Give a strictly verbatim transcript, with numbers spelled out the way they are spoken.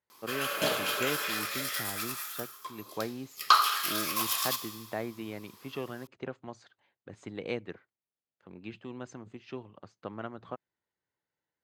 طريقك بالذات وتمشي عليه بشكل كويس و وتحدد أنت عايز إيه، يعني في شغلانات كتيرة في مصر بس اللي قادر، فما تجيش تقول مثلًا ما فيش شغل، أصل طب ما أنا متخرّج